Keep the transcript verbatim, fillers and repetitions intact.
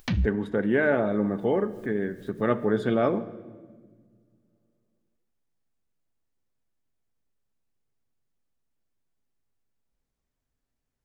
¿Te gustaría a lo mejor que se fuera por ese lado?